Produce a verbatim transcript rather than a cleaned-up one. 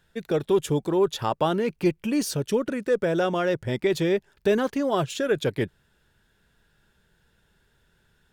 કરતો છોકરો છાપાંને કેટલી સચોટ રીતે પહેલા માળે ફેંકે છે, તેનાથી હું આશ્ચર્યચકિત